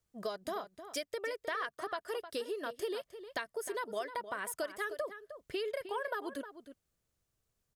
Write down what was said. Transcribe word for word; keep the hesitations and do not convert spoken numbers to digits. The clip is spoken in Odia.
ଗଧ ଯେତେବେଳେ ତା ଆଖପାଖରେ କେହି ନଥିଲେ ତାକୁ ସିନା ବଲଟା ପାସ୍ କରିଥାନ୍ତୁ। ଫିଲ୍ଡରେ କ'ଣ ଭାବୁଥିଲୁ?